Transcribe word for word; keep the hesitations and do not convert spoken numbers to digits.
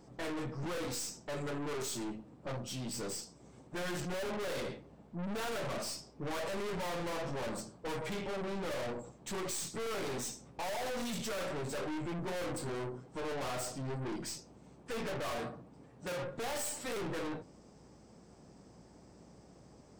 and the grace and the mercy of Jesus. There is no way none of us want any of our loved ones or people we know to experience all of these judgments that we've been going through for the last few weeks. Think about it. The best thing that